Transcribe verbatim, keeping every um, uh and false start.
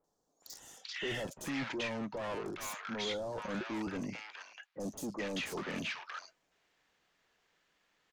They have two grown daughters, Morel and Avon, and two grandchildren.